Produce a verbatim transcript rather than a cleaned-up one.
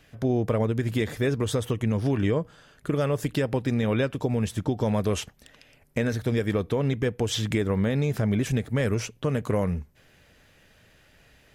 που πραγματοποιήθηκε εχθές μπροστά στο Κοινοβούλιο και οργανώθηκε από την νεολαία του Κομμουνιστικού Κόμματος. Ένας εκ των διαδηλωτών είπε πως οι συγκεντρωμένοι θα μιλήσουν εκ μέρους των νεκρών.